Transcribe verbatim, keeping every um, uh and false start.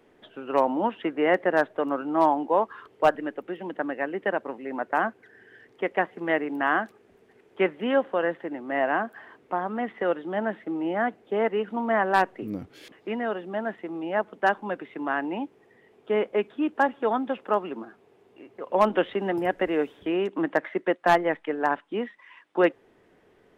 στους δρόμους, ιδιαίτερα στον ορεινό όγκο που αντιμετωπίζουμε τα μεγαλύτερα προβλήματα και καθημερινά και δύο φορές την ημέρα πάμε σε ορισμένα σημεία και ρίχνουμε αλάτι. Ναι. Είναι ορισμένα σημεία που τα έχουμε επισημάνει και εκεί υπάρχει όντως πρόβλημα. Όντως είναι μια περιοχή μεταξύ Πετάλιας και Λάφκης που